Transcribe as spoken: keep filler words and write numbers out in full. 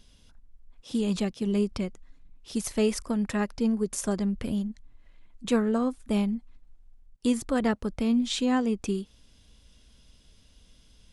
he ejaculated, his face contracting with sudden pain. Your love, then, is but a potentiality.